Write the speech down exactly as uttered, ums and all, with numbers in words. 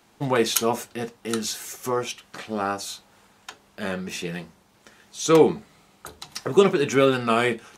way stuff. It is first class um, machining. So I'm going to put the drill in now